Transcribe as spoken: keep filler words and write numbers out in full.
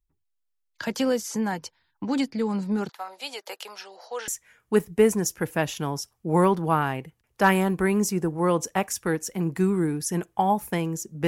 Хотелось знать, будет ли он в мертвом виде таким же ухоженным. With business professionals worldwide, Diane brings you the world's experts and gurus in all things business.